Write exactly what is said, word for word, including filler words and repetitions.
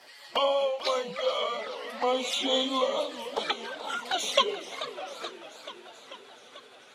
Oh my God, my Sheila.